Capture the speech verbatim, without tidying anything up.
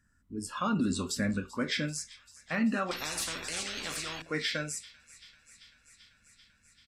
with hundreds of sample questions, and I will answer any of your questions